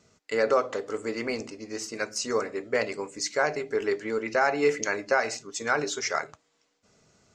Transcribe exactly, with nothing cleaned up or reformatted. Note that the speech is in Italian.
E adotta i provvedimenti di destinazione dei beni confiscati per le prioritarie finalità istituzionali e sociali.